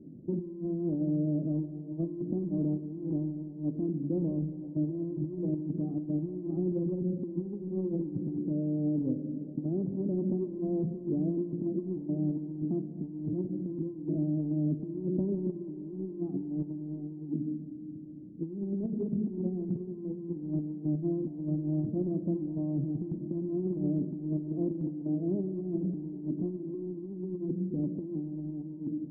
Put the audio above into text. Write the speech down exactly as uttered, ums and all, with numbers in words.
وقدره فنازلا تعلموا عدد السنين والحساب ما خلق الله ذلك إلا بالحق يفصل الآيات لقوم يعلمون إن في اختلاف الليل والنهار وما خلق الله في السماوات والأرض لآيات لقوم يتقون